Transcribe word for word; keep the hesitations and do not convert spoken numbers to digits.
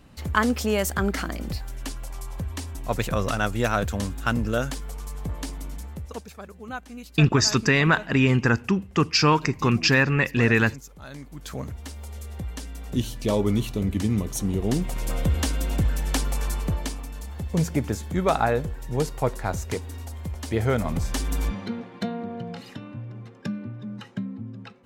Unclear is unkind. Ob ich aus einer Wir-Haltung handle. In questo tema rientra tutto ciò che concerne le relazioni. Ich glaube nicht an Gewinnmaximierung. Uns gibt es überall, wo es Podcasts gibt. Wir hören uns.